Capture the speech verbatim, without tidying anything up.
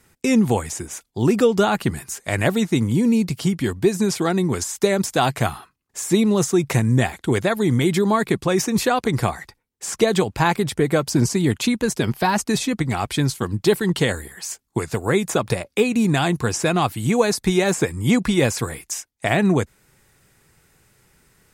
Invoices, legal documents, and everything you need to keep your business running with Stamps dot com. Seamlessly connect with every major marketplace and shopping cart. Schedule package pickups and see your cheapest and fastest shipping options from different carriers. With rates up to eighty-nine percent off U S P S and U P S rates. And with